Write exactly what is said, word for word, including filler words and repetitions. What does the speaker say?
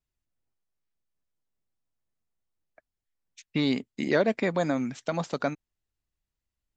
Sí, y ahora que, bueno, estamos tocando